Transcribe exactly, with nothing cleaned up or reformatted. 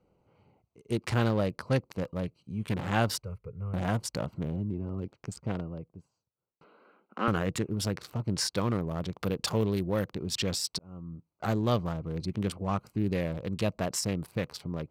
It kinda, like, clicked that, like, you can have stuff, but not have stuff, man, you know, like, it's kinda like this I don't know, it it was like fucking stoner logic, but it totally worked, it was just, um I love libraries, you can just walk through there and get that same fix from, like